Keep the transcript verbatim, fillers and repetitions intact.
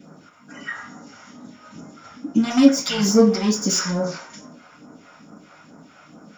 Немецкий язык двести слов.